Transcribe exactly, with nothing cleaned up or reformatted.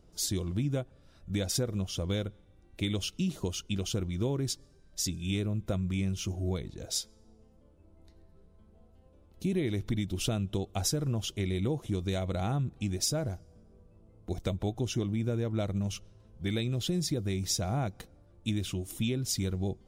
se olvida de hacernos saber que los hijos y los servidores siguieron también sus huellas. ¿Quiere el Espíritu Santo hacernos el elogio de Abraham y de Sara? Pues tampoco se olvida de hablarnos de la inocencia de Isaac y de su fiel siervo